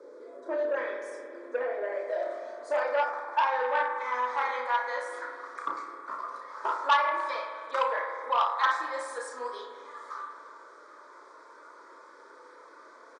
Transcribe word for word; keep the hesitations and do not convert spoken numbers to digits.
twenty grams. Very, very good. So I got, I went ahead and got this Light and Fit yogurt. Well, actually this is a smoothie.